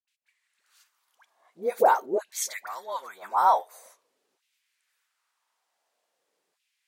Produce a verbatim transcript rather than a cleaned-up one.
You've got lipstick all over your mouth.